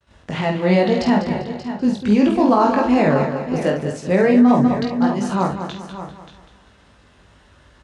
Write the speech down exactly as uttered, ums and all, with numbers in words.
The Henrietta Temple, whose beautiful lock of hair was at this very moment on his heart.